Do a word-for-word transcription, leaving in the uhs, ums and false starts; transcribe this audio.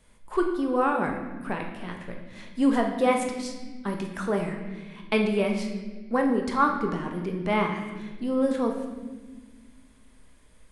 "Quick you are," cried Catherine. "You have guessed it, I declare. And yet, when we talked about it in Bath, you little